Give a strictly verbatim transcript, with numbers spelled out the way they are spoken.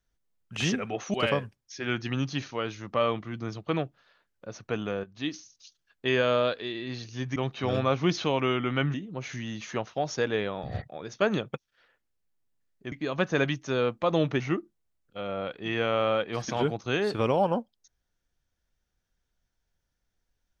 G, c'est l'amour fou, ta ouais. femme? C'est le diminutif, ouais. Je veux pas non plus donner son prénom. Elle s'appelle euh, Jace. Et, euh, et je l'ai- donc Ouais. on a joué sur le, le même lit. Moi, je suis, je suis en France, elle est en, en Espagne. Et en fait, elle habite euh, pas dans mon pays de jeu. Euh, et, euh, et on s'est Quel jeu? C'est rencontrés. Valorant, non?